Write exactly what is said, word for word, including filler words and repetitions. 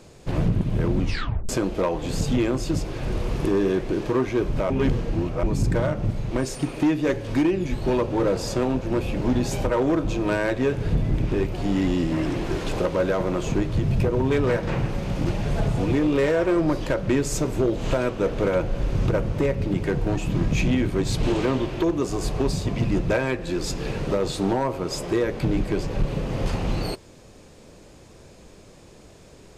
É o Instituto Central de Ciências, é, projetado por Oscar, mas que teve a grande colaboração de uma figura extraordinária é, que, que trabalhava na sua equipe, que era o Lelé. O Lelé era uma cabeça voltada para para a técnica construtiva, explorando todas as possibilidades das novas técnicas.